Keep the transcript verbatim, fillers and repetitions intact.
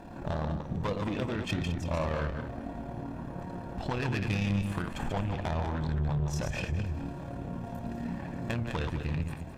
Um, but the other achievements are play the game for twenty hours in one session, and play the game